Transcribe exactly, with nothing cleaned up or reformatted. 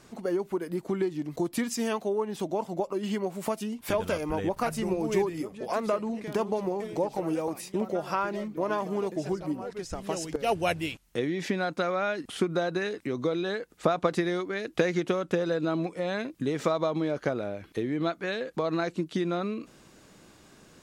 ko ɓe yoppude ɗi kulleji ɗum ko tirsi hen ko woni so gorko goɗɗo yihimo fu fati fewta e makko wakkati mo jooɗi o anda ɗum debbo mo gorko mo yawti ɗum ko hani wona hunde ko hulɓini e wi fina tawa suddade yo golle fa pati rewɓe taykito tele nammu en ley faaba muya kala e wi maɓɓe ɓornaki ki noon